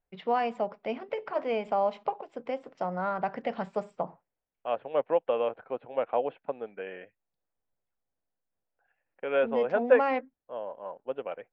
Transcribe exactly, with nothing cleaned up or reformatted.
좋아해서 그때 현대카드에서 슈퍼콘서트 했었잖아. 나 그때 갔었어. 아, 정말 부럽다. 나 그거 정말 가고 싶었는데. 근데 그래서 현대, 정말 어, 어, 먼저 말해.